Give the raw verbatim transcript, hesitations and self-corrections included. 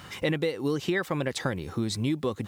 In a bit, we'll hear from an attorney whose new book